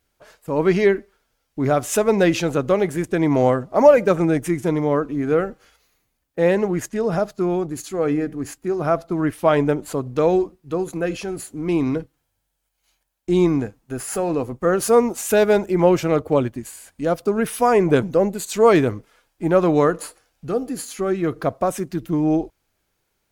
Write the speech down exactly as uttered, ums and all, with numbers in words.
So over here, we have seven nations that don't exist anymore. Amalek doesn't exist anymore either. And we still have to destroy it. We still have to refine them. So though those nations mean in the soul of a person seven emotional qualities. You have to refine them. Don't destroy them. In other words, don't destroy your capacity to